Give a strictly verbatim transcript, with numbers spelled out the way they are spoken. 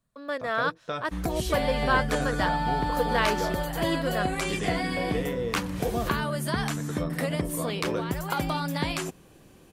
ꯑꯃꯅ ꯑꯇꯣꯞꯄ ꯂꯩꯕꯥꯛ ꯑꯃꯗ ꯈꯨꯠꯂꯥꯏꯁꯤꯡ ꯄꯤꯗꯨꯅ